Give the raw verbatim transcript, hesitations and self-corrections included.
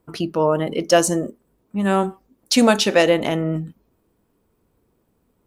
people and it, it doesn't, you know, too much of it. And, and